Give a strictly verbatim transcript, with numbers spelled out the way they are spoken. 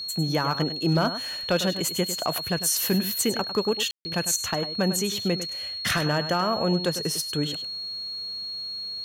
Jahren immer. Deutschland ist jetzt auf Platz fünfzehn abgerutscht. Den Platz teilt man sich mit Kanada und das ist durch